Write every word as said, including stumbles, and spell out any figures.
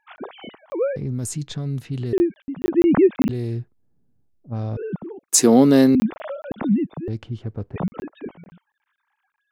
Man sieht schon viele, viele äh, Optionen, welche Partei.